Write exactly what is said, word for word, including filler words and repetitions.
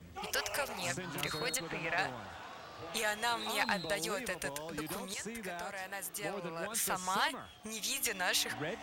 И тут ко мне приходит Ира, и она мне отдает этот документ, который она сделала сама, не видя наших